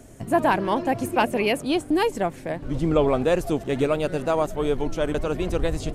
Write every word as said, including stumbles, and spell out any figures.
Za darmo taki spacer jest. Jest najzdrowszy. Widzimy Lowlandersów, Jagiellonia też dała swoje vouchery. Coraz więcej organizacji się